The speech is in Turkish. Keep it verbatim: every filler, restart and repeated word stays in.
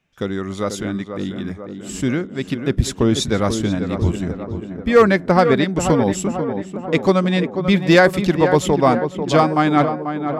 çıkarıyoruz rasyonellikle ilgili. Sürü ve kitle psikolojisi de rasyonelliği bozuyor. Bir örnek daha vereyim, bu son olsun. Ekonominin bir diğer fikir babası olan John Maynard